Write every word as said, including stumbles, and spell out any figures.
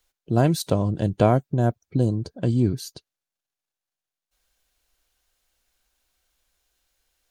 Limestone and dark knapped flint are used.